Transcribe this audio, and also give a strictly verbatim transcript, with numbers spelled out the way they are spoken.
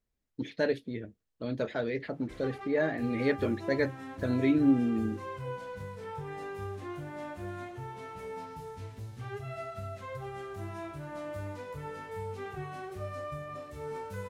محترف فيها. لو انت بقى بقيت حد محترف فيها، ان هي بتبقى محتاجه تمرين.